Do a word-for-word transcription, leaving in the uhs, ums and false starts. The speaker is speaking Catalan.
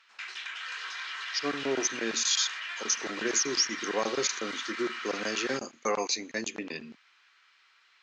Són molts més els congressos i trobades que l'Institut planeja per als cinc anys vinents.